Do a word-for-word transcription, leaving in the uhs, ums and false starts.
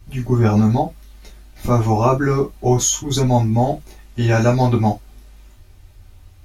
du Gouvernement ? Favorable au sous-amendement et à l'amendement.